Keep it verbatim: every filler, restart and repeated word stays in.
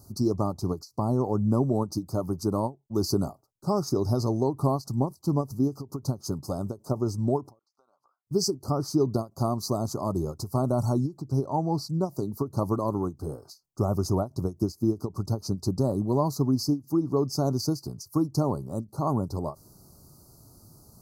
Warranty about to expire or no warranty coverage at all? Listen up. CarShield has a low-cost month-to-month vehicle protection plan that covers more parts than ever. Visit carshield.com slash audio to find out how you could pay almost nothing for covered auto repairs. Drivers who activate this vehicle protection today will also receive free roadside assistance, free towing, and car rental options.